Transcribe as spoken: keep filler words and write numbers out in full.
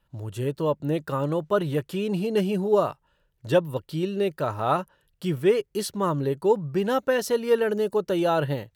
मुझे तो अपने कानों पर यकीन ही नहीं हुआ जब वकील ने कहा कि वे इस मामले को बिना पैसे लिए लड़ने को तैयार हैं!